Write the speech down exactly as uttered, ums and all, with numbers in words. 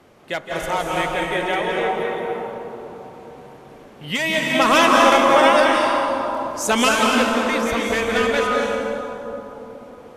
क्या प्रसाद लेकर के जाओगे? ये एक महान परंपरा समाज के प्रति संवेदना में